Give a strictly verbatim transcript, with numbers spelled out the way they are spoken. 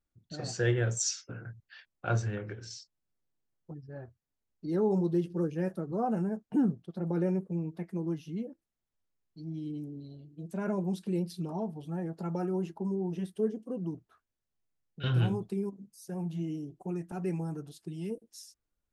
Só É, segue as, as regras. pois é. E eu mudei de projeto agora, né? Estou trabalhando com tecnologia e entraram alguns clientes novos, né? Eu trabalho hoje como gestor de produto. Então, eu Uhum. tenho a missão de coletar a demanda dos clientes